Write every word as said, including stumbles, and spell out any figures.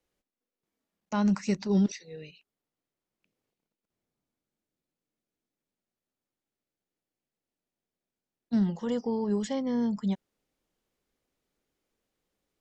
나는 그게 너무 중요해. 응, 그리고 요새는 그냥